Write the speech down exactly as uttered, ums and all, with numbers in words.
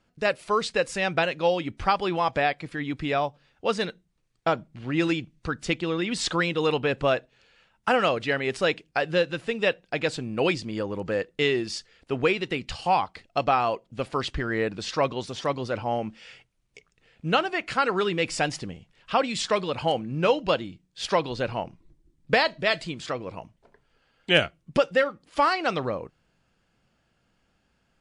That first, that Sam Bennett goal, you probably want back if you're U P L. Wasn't a really particularly, he was screened a little bit, but I don't know, Jeremy. It's like uh, the the thing that I guess annoys me a little bit is the way that they talk about the first period, the struggles, the struggles at home. None of it kind of really makes sense to me. How do you struggle at home? Nobody struggles at home. Bad bad teams struggle at home. Yeah. But they're fine on the road.